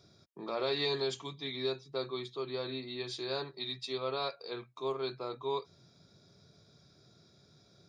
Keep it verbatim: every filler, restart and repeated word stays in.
Garaien eskutik idatzitako historiari ihesean iritsi gara elkorretako eraikinera.